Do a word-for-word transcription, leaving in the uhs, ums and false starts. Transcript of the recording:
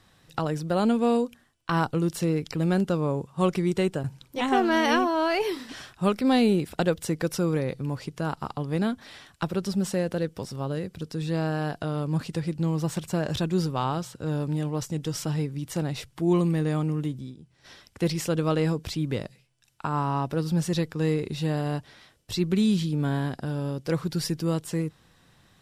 Alex Belanovou a Luci Klimentovou. Holky, vítejte. Děkujeme, ahoj. Holky mají v adopci kocoury Mochita a Alvina a proto jsme se je tady pozvali, protože uh, Mochito chytnul za srdce řadu z vás, uh, měl vlastně dosahy více než půl milionu lidí, kteří sledovali jeho příběh. A proto jsme si řekli, že přiblížíme uh, trochu tu situaci